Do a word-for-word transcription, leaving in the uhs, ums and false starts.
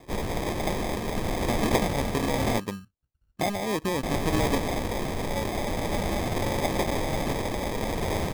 Hatırlayamadım. Ama evet evet hatırladım.